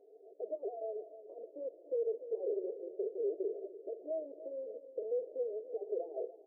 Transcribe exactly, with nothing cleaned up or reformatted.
Don't worry, I'm just sort of slightly looking for you here. If you're intrigued, then make sure you check it out.